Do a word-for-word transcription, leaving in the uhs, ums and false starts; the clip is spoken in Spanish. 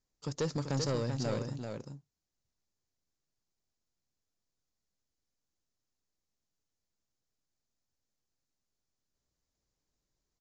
Que estés más cansado, es la verdad, la verdad.